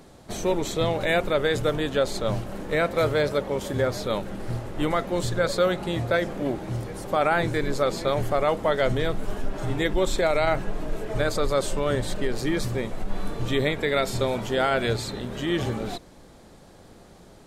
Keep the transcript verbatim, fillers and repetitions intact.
A solução é através da mediação, é através da conciliação. E uma conciliação em que Itaipu fará a indenização, fará o pagamento e negociará nessas ações que existem de reintegração de áreas indígenas.